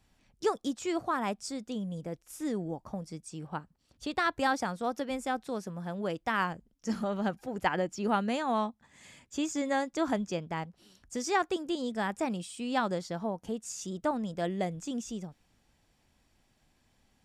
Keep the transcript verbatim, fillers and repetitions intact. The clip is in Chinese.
用一句话来制定你的自我控制计划。其实大家不要想说这边是要做什么很伟大、很复杂的计划，没有哦。其实呢就很简单，只是要定定一个啊，在你需要的时候可以启动你的冷静系统。